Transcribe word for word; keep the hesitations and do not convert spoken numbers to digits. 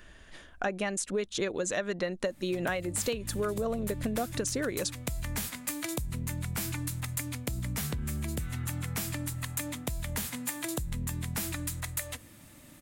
against which it was evident that the United States were willing to conduct a serious